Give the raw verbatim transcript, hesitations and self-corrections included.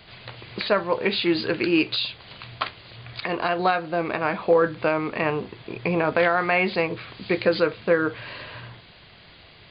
several issues of each. And I love them and I hoard them, and you know, they are amazing because of their